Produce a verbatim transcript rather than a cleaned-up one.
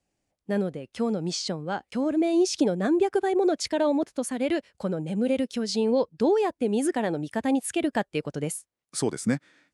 なので今日のミッションは鏡面意識の何百倍もの力を持つとされるこの眠れる巨人をどうやって自らの味方につけるかっていうことです。そうですね。